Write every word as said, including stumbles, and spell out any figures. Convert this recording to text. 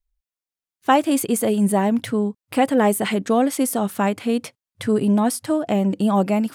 Phytase is an enzyme to catalyze the hydrolysis of phytate to inositol and inorganic